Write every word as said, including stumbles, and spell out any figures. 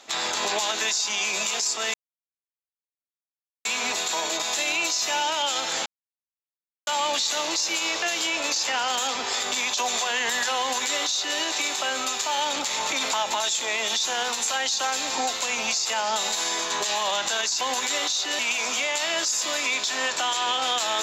我的心也随风飞翔，到熟悉的印象，一种温柔原始的奔放，噼啪啪旋声在山谷回响，我的心原始也随之荡。